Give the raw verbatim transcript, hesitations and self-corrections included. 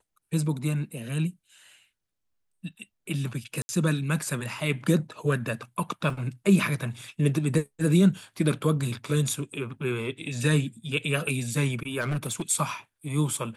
فيسبوك دي يا غالي اللي بيكسبها المكسب الحقيقي بجد هو الداتا اكتر من اي حاجه تانيه، لان الداتا دي تقدر توجه الكلاينتس ازاي ي- ي- ازاي يعملوا تسويق صح، يوصل